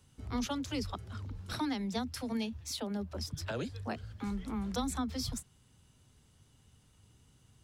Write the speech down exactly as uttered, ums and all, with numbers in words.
On chante tous les trois. Après, on aime bien tourner sur nos postes. Ah oui ? Ouais, on, on danse un peu sur